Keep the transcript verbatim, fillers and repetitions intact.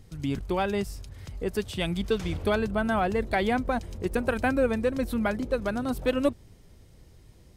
virtuales. Estos changuitos virtuales van a valer callampa. Están tratando de venderme sus malditas bananas, pero no...